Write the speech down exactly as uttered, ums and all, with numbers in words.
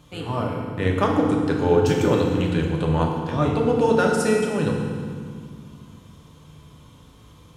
はい、えー、韓国ってこう儒教の国ということもあって、もともと男性上位の